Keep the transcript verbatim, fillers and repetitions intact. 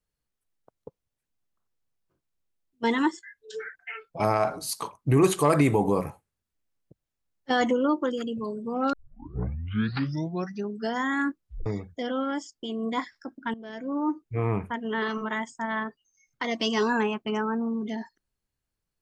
Mana Mas? Eh, sek- dulu sekolah di Bogor. Eh, dulu kuliah di Bogor, di Bogor juga. Hmm. Terus pindah ke Pekanbaru Hmm. karena merasa ada pegangan lah ya, pegangan udah